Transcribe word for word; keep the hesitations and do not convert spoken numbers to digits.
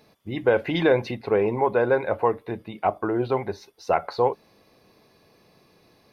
Wie bei vielen Citroën-Modellen erfolgte die Ablösung des Saxo.